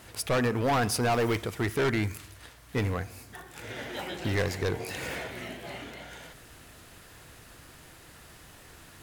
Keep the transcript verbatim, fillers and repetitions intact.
starting at one, so now they wait till three thirty. Anyway, you guys get it.